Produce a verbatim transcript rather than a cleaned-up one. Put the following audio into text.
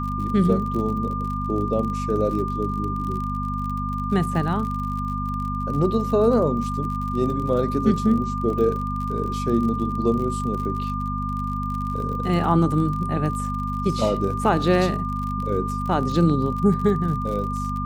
Hı hı. Uzak doğu, doğudan bir şeyler yapılabilir bile. Mesela? Yani noodle falan almıştım. Yeni bir market açılmış. Hı hı. Böyle e, şey noodle bulamıyorsun ya pek. E, e, anladım. Evet. Hiç. Sade. Sadece. Hiç. Evet. Sadece noodle. Evet.